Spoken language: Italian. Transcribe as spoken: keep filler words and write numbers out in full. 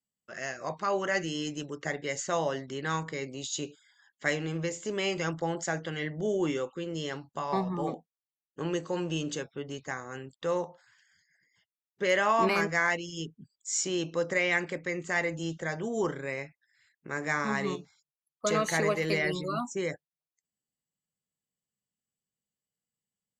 eh, ho paura di, di buttare via i soldi, no? Che dici, fai un investimento, è un po' un salto nel buio, quindi è un po', Mhm. boh, non mi convince più di tanto, però Men- magari sì, potrei anche pensare di tradurre, magari mhm. Conosci cercare qualche delle lingua? agenzie.